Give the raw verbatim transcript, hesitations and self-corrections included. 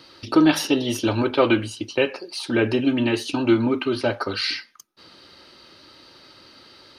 Ils commercialisent leurs moteurs de bicyclette sous la dénomination de Moto Zakosz.